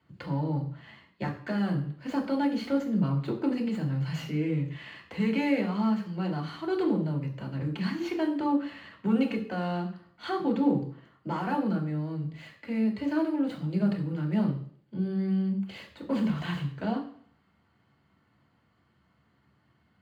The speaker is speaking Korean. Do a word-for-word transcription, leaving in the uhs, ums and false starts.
더 약간 회사 떠나기 싫어지는 마음 쪼끔 생기잖아요 사실. 되게 '아 정말 나 하루도 못 나오겠다. 나 여기 한 시간도 못 있겠다.' 하고도 말하고 나면 그 퇴사하는 걸로 정리가 되고 나면 음 쪼끔 더 나니까